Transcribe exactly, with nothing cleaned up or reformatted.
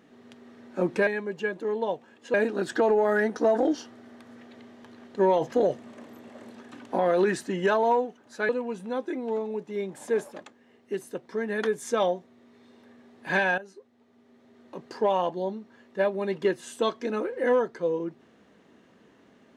Okay, and magenta are low. So okay, let's go to our ink levels. They're all full. Or at least the yellow. So there was nothing wrong with the ink system. It's the printhead itself has a problem that when it gets stuck in an error code,